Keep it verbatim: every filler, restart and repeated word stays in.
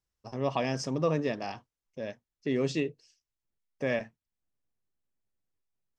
他说好像什么都很简单，对，这游戏，对